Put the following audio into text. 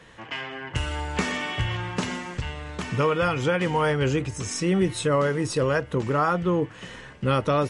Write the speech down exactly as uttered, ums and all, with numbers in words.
Dobar dan, želim, ovo je Žikica Simić, ovo je emisija Leto u gradu na talasu